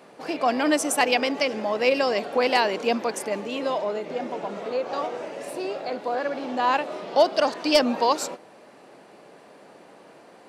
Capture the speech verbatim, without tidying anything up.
No necesariamente el modelo de escuela de tiempo extendido o de tiempo completo, sí el poder brindar otros tiempos